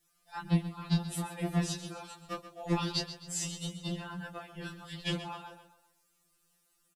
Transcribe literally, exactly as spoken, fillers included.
An den weiteren Fall Wissenschaft beobachteten sie die Indianer bei ihrem Ritual.